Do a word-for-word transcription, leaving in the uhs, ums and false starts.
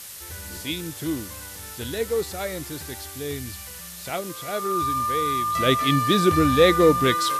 Scene two. The Lego scientist explains, sound travels in waves like invisible Lego bricks